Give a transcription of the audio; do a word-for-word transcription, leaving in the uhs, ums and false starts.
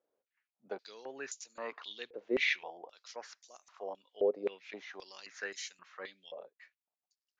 The goal is to make LibVisual a cross-platform audio visualization framework.